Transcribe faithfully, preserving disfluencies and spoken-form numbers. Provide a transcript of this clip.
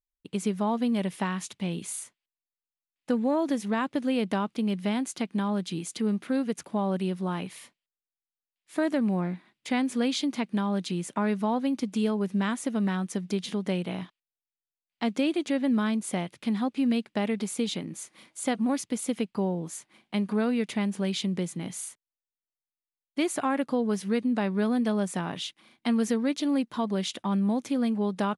is evolving at a fast pace. The world is rapidly adopting advanced technologies to improve its quality of life. Furthermore, translation technologies are evolving to deal with massive amounts of digital data. A data-driven mindset can help you make better decisions, set more specific goals, and grow your translation business. This article was written by Ryland Elazaj and was originally published on multilingual dot